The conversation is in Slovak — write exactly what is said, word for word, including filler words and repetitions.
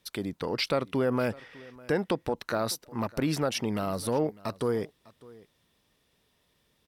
kedy to odštartujeme. Tento podcast má príznačný názov a to je